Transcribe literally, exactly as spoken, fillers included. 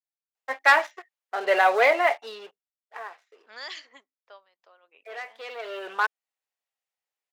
La casa donde la abuela y... Ah, sí. Tome todo lo que Era quiera. aquel el más